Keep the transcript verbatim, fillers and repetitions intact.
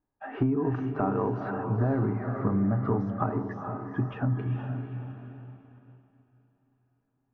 Heel styles vary from metal spikes to chunky.